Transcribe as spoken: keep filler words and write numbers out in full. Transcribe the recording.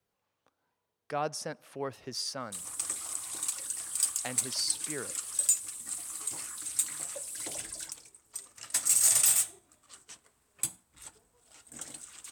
God sent forth his Son and his Spirit.